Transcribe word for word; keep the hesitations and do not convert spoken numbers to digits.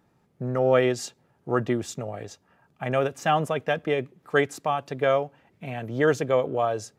noise, reduce noise. I know that sounds like that'd be a great spot to go, and years ago it was.